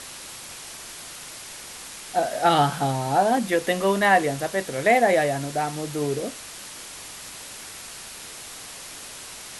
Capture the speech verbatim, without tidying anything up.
A- Ajá, yo tengo una alianza petrolera y allá nos damos duro.